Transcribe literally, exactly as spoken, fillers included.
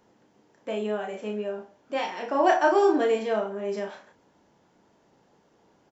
that year ah that same year then I got I go Malaysia Malaysia